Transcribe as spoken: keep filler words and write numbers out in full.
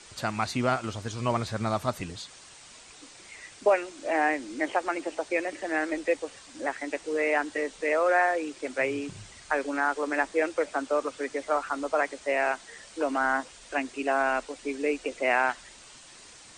marcha masiva, los accesos no van a ser nada fáciles. Bueno, eh, en estas manifestaciones generalmente pues la gente acude antes de hora y siempre hay alguna aglomeración, pero están todos los servicios trabajando para que sea lo más tranquila posible y que sea